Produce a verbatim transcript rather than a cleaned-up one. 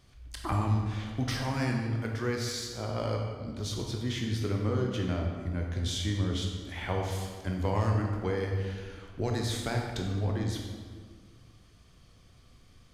Um, we'll try and address uh, the sorts of issues that emerge in a, in a consumerist health environment where what is fact and what is